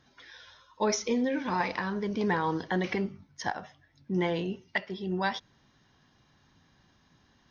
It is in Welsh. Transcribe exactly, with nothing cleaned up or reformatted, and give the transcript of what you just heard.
Oes unrhyw rhai am fynd i mewn yn y gyntaf, neu ydy hi'n well